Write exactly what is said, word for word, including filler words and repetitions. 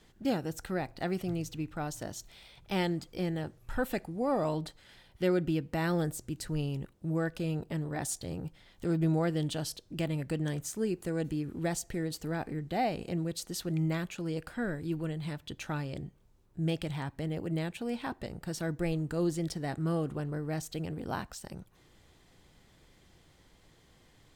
Yeah, that's correct. Everything needs to be processed. And in a perfect world, there would be a balance between working and resting. There would be more than just getting a good night's sleep. There would be rest periods throughout your day in which this would naturally occur. You wouldn't have to try and make it happen. It would naturally happen because our brain goes into that mode when we're resting and relaxing.